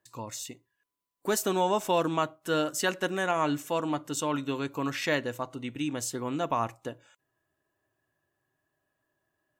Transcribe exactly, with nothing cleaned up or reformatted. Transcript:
scorsi. Questo nuovo format si alternerà al format solito che conoscete, fatto di prima e seconda parte,